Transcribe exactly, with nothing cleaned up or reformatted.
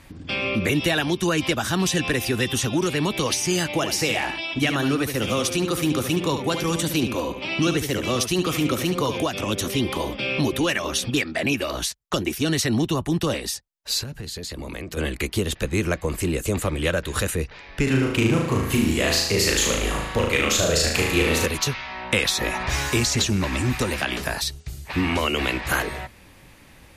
Vente a la Mutua y te bajamos el precio de tu seguro de moto, sea cual sea. Llama al nueve cero dos, cinco cinco cinco, cuatro ocho cinco. nueve cero dos, cinco cinco cinco, cuatro ocho cinco. Mutueros, bienvenidos. Condiciones en Mutua punto es. ¿Sabes ese momento en el que quieres pedir la conciliación familiar a tu jefe, pero lo que no concilias es el sueño, porque no sabes a qué tienes derecho? Ese, ese es un momento legalitas. Monumental.